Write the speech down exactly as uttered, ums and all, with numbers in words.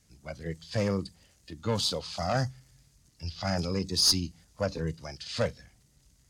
and whether it failed to go so far, and finally to see whether it went further.